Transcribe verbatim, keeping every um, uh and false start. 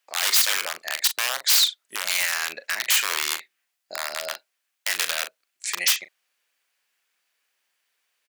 I started on Xbox, yeah. and actually uh, ended up finishing